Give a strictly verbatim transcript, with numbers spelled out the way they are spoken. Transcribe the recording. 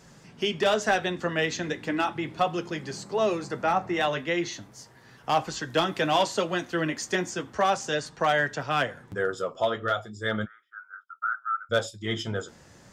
He does have information that cannot be publicly disclosed about the allegations. Officer Duncan also went through an extensive process prior to hire. There's a polygraph examination, there's a background investigation, there's a